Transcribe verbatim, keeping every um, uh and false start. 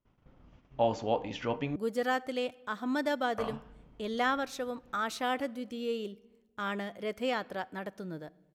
Oswald is dropping. ഗുജറാത്തിലെ അഹമ്മദാബാദിലും എല്ലാ വർഷവും ആഷാഢ ദ്വിതീയയിൽ ആണ് രഥയാത്ര നടത്തുന്നത്.